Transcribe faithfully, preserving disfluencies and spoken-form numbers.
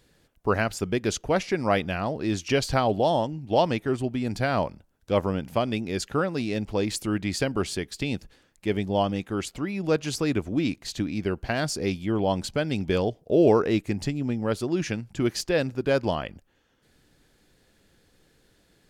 Perhaps the biggest question right now is just how long lawmakers will be in town. Government funding is currently in place through December sixteenth, giving lawmakers three legislative weeks to either pass a year-long spending bill or a continuing resolution to extend the deadline.